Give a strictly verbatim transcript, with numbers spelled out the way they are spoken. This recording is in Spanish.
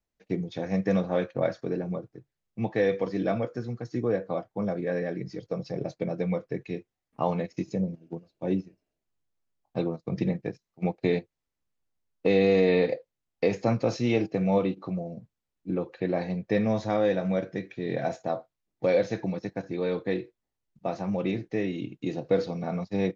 que mucha gente no sabe qué va después de la muerte. Como que de por sí la muerte es un castigo de acabar con la vida de alguien, ¿cierto? No sé, las penas de muerte que aún existen en algunos países, algunos continentes. Como que eh, es tanto así el temor y como lo que la gente no sabe de la muerte que hasta puede verse como ese castigo de, ok, vas a morirte y, y esa persona, no sé,